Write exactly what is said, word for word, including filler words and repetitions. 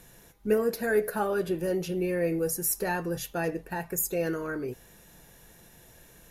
Military College of Engineering was established by the Pakistan Army.